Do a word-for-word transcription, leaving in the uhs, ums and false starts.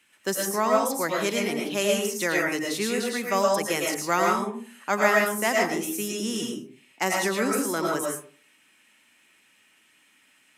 The scrolls were hidden in caves during the Jewish revolt against Rome around seventy C E, as Jerusalem was